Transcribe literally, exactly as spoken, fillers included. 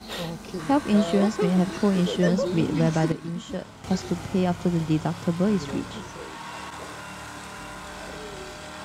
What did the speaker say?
Health insurance may have co-insurance rate whereby the insured has to pay after the deductible is reached.